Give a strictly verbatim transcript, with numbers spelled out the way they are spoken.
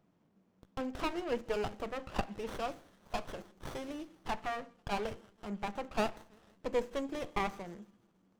And coming with delectable cut dishes such as chili, pepper, garlic, and butter cuts, it is simply awesome.